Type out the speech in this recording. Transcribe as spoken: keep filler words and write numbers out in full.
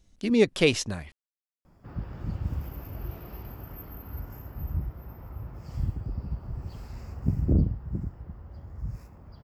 Give me a case knife.